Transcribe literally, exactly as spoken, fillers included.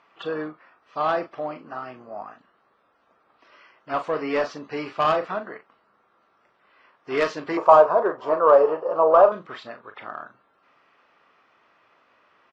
to five point nine one. Now for the S and P five hundred. The S and P five hundred generated an eleven percent return.